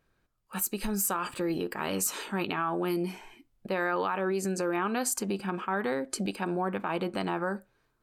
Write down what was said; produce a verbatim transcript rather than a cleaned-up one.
let's become softer, you guys, right now when there are a lot of reasons around us to become harder, to become more divided than ever.